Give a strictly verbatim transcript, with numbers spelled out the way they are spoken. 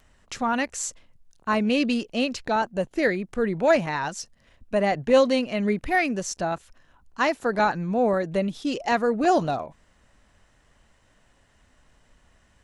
Tronics, I maybe ain't got the theory Pretty Boy has, but at building and repairing the stuff, I've forgotten more than he ever will know.